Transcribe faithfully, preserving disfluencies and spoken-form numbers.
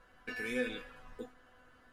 Se cree el